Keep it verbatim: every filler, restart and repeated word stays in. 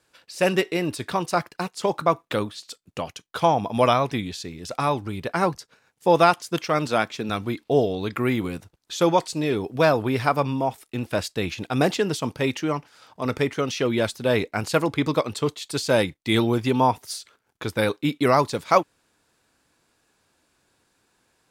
send it in to contact at talkaboutghosts dot com. And what I'll do, you see, is I'll read it out. For that's the transaction that we all agree with. So what's new? Well, we have a moth infestation. I mentioned this on Patreon, on a Patreon show yesterday, and several people got in touch to say, deal with your moths, because they'll eat you out of house.